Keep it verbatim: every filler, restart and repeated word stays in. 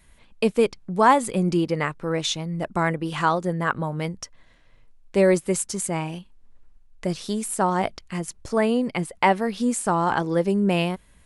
If it was indeed an apparition that Barnaby held in that moment, there is this to say, that he saw it as plain as ever he saw a living man